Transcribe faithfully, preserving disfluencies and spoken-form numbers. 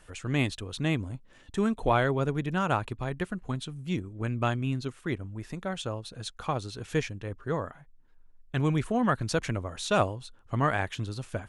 first remains to us, namely, to inquire whether we do not occupy different points of view when by means of freedom we think ourselves as causes efficient a priori, and when we form our conception of ourselves from our actions as effects